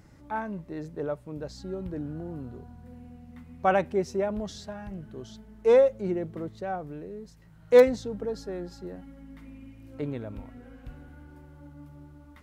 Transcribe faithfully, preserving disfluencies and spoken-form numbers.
antes de la fundación del mundo, para que seamos santos e irreprochables en su presencia, en el amor.